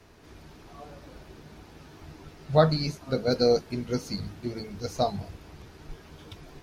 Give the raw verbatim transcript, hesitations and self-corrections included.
What is the weather in Recife during the summer?